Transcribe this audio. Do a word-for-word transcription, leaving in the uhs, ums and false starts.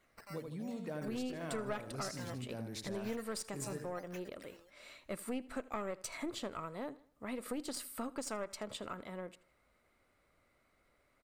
What you need to understand, we direct our energy, and the universe gets on board immediately. If we put our attention on it, right, if we just focus our attention on energy,